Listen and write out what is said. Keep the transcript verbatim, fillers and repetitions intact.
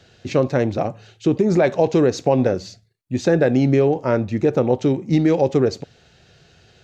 times are. So things like autoresponders. You send an email and you get an auto email autoresponder.